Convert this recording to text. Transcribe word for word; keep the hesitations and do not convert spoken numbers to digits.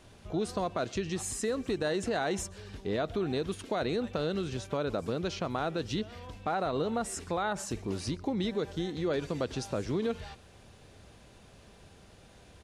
Custam a partir de cento e dez reais. É a turnê dos quarenta anos de história da banda, chamada de Paralamas Clássicos. E comigo aqui, e o Ayrton Batista Júnior.